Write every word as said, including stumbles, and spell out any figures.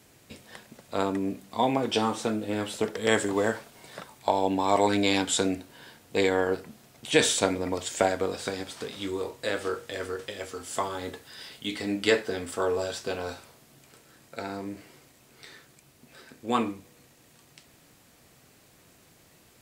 Um, all my Johnson amps, they're everywhere. All modeling amps, and they are just some of the most fabulous amps that you will ever, ever, ever find. You can get them for less than a um, one